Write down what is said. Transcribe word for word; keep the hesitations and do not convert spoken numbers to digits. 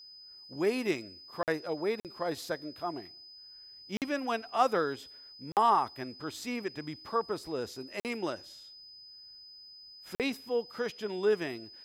waiting Christ, awaiting Christ's second coming. Even when others mock and perceive it to be purposeless and aimless, faithful Christian living